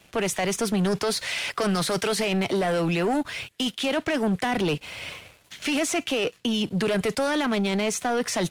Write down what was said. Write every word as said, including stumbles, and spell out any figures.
por estar estos minutos con nosotros en la W, y quiero preguntarle, fíjese que y durante toda la mañana he estado exaltando